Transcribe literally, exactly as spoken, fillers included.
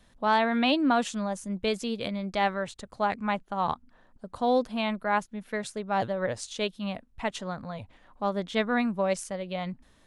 While I remained motionless and busied in endeavors to collect my thought, the cold hand grasped me fiercely by the wrist, shaking it petulantly, while the gibbering voice said again,